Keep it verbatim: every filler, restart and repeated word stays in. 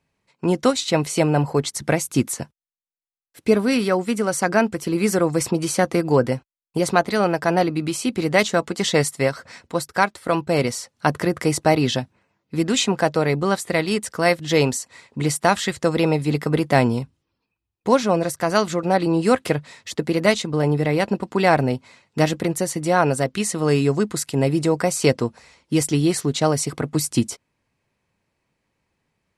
Не то, с чем всем нам хочется проститься. Впервые я увидела Саган по телевизору в восьмидесятые годы. Я смотрела на канале би би си передачу о путешествиях «Postcard from Paris» — «Открытка из Парижа», ведущим которой был австралиец Клайв Джеймс, блиставший в то время в Великобритании. Позже он рассказал в журнале «Нью-Йоркер», что передача была невероятно популярной, даже принцесса Диана записывала ее выпуски на видеокассету, если ей случалось их пропустить.